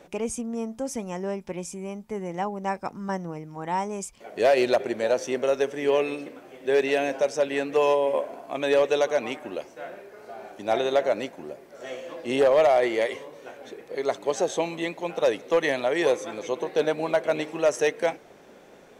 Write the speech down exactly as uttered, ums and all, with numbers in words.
Crecimiento, señaló el presidente de la U N A C, Manuel Morales. Ya, y las primeras siembras de frijol deberían estar saliendo a mediados de la canícula, finales de la canícula. Y ahora hay, hay, las cosas son bien contradictorias en la vida. Si nosotros tenemos una canícula seca,